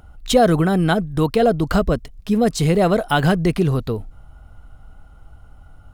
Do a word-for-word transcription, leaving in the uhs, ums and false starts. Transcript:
च्या रुग्णांना डोक्याला दुखापत किंवा चेहऱ्यावर आघात देखील होतो.